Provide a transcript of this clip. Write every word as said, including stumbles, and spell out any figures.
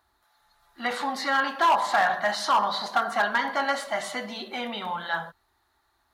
Le funzionalità offerte sono sostanzialmente le stesse di eMule.